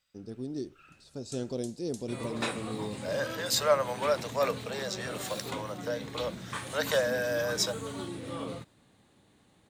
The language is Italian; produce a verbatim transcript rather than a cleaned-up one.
Quindi sei ancora in tempo a riprenderlo. Eh, io ce l'ho una bomboletta qua, l'ho preso, io l'ho fatto una tag, però non è che... Se...